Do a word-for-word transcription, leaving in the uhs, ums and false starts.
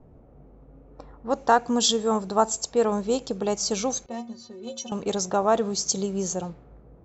Вот так мы живем в двадцать первом веке, блядь, сижу в пятницу вечером и разговариваю с телевизором.